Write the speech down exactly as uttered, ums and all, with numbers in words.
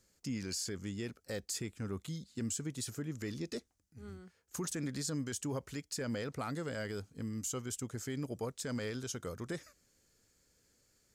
ved hjælp af teknologi, jamen så vil de selvfølgelig vælge det. Mm. Fuldstændig ligesom hvis du har pligt til at male plankeværket, jamen så hvis du kan finde en robot til at male det, så gør du det.